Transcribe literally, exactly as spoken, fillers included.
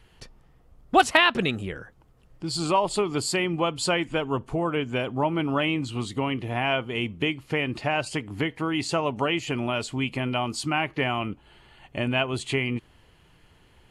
What's happening here? This is also the same website that reported that Roman Reigns was going to have a big, fantastic victory celebration last weekend on SmackDown, and that was changed.